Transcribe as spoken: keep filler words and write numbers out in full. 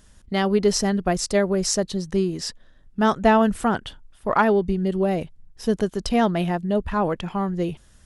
Now we descend by stairways such as these. Mount thou in front, for I will be midway, so that the tail may have no power to harm thee.